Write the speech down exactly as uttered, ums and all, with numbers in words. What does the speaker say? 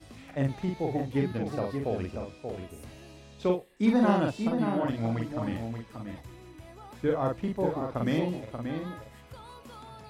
and people who give themselves fully. So even on a Sunday morning when we come in, there are people who come in, come in,